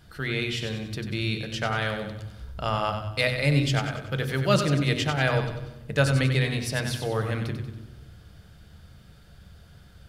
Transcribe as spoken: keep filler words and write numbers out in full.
creation to be a child, uh, any child. But if it was going to be a child, it doesn't make it any sense for him to